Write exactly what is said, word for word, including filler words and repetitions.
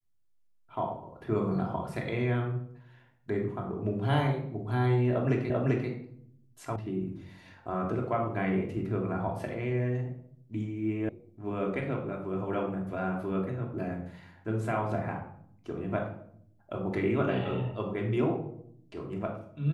Họ thường là họ sẽ um, đến khoảng độ mùng hai mùng hai âm lịch ấy, âm lịch ấy. Xong thì ờ, tức là qua một ngày ấy, thì thường là họ sẽ đi, vừa kết hợp là vừa hầu đồng này và vừa kết hợp là dâng sao giải hạn, kiểu như vậy, ở một cái gọi là ở ở một cái miếu, kiểu như vậy. Ừ.